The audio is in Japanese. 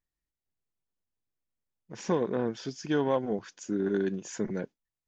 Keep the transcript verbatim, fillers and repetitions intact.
そう、うん、卒業はもう普通にすんなり。